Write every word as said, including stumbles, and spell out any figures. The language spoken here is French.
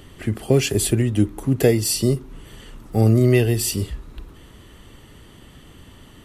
plus proche est celui de Koutaïssi, en Immérétie.